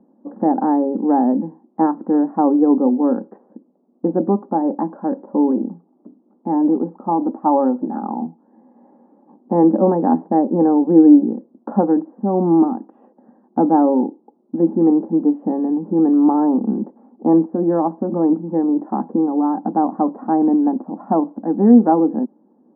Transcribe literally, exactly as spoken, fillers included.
that I read after How Yoga Works is a book by Eckhart Tolle, and it was called The Power of Now. And oh my gosh, that, you know, really covered so much about the human condition and the human mind. And so you're also going to hear me talking a lot about how time and mental health are very relevant.